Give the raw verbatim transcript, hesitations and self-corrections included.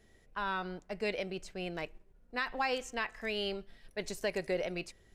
um, a good in-between, like not white, not cream, but just like a good in-between.